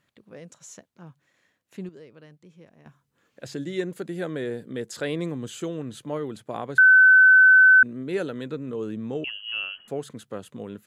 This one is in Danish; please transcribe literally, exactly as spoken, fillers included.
det kunne være interessant at finde ud af, hvordan det her er. Altså lige inden for det her med, med træning og motion, småøvelse på arbejds, mere eller mindre noget imod forskningsspørgsmålene.